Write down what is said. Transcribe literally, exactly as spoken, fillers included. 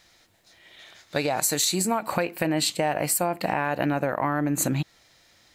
But yeah, so she's not quite finished yet. I still have to add another arm and some hands.